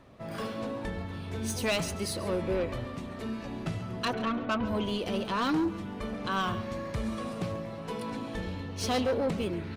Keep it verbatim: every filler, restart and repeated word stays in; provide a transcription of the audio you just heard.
stress disorder. At ang panghuli ay ang A. Saloobin.